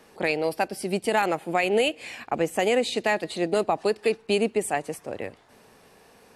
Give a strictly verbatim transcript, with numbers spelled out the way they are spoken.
Украины о статусе ветеранов войны оппозиционеры считают очередной попыткой переписать историю.